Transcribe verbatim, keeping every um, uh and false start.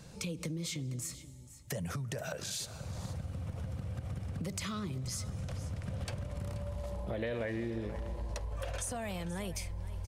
dictate the missions. Then who does? The Times. Olha ela aí. Sorry I'm late.